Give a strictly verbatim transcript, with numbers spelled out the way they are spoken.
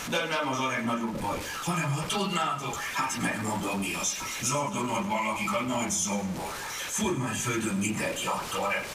De nem az a legnagyobb baj, hanem ha tudnátok, hát megmondom mi az. Zardonodban lakik a nagy zombor. Furmányföldön mindenki attól